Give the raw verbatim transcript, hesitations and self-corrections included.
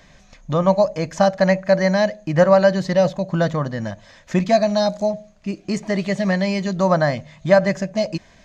दोनों को एक साथ कनेक्ट कर देना है, इधर वाला जो सिरा है उसको खुला छोड़ देना है। फिर क्या करना है आपको कि इस तरीके से मैंने ये जो दो बनाए, ये आप देख सकते हैं